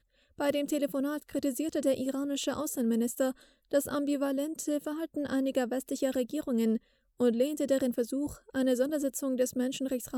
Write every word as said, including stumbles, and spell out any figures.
Bei dem Telefonat kritisierte der iranische Außenminister das ambivalente Verhalten einiger westlicher Regierungen und lehnte deren Versuch, eine Sondersitzung des Menschenrechtsrats